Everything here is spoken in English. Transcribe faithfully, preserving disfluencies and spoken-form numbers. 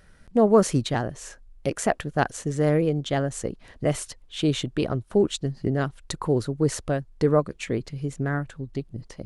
Nor was he jealous, except with that Caesarean jealousy, lest she should be unfortunate enough to cause a whisper derogatory to his marital dignity.